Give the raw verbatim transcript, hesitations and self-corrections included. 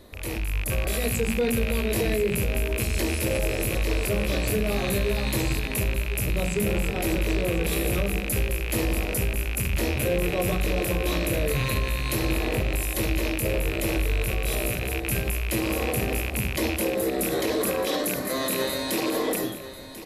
I get to spend another day somewhere chill out and relax with my suicide explosion, you know? And then we go back home on Monday.